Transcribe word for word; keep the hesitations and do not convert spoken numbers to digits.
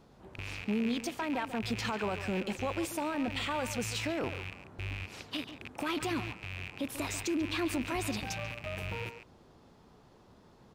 We need to find out from Kitagawa-kun if what we saw in the palace was true. Hey, quiet down. It's that student council president.